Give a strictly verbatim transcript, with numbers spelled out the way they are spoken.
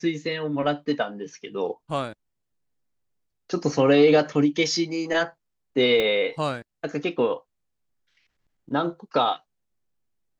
推薦をもらってたんですけど、はい。ちょっとそれが取り消しになって、はい。なんか結構何個か